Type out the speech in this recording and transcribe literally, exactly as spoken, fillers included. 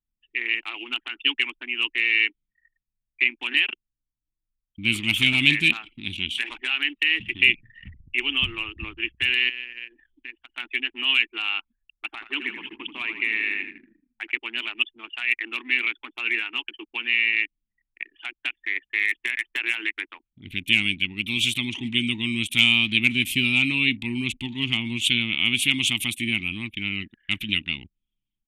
eh, alguna sanción que hemos tenido que, que imponer. Desgraciadamente, esa, eso es. Desgraciadamente, sí, sí. Y bueno, lo, lo triste de, de estas sanciones no es la, la sanción, que por supuesto hay que hay que ponerla, ¿no? Sino esa enorme responsabilidad, ¿no? Que supone saltarse este, este, este Real Decreto. Efectivamente, porque todos estamos cumpliendo con nuestra deber de ciudadano y por unos pocos vamos a, a ver si vamos a fastidiarla, ¿no? Al final, al fin y al cabo.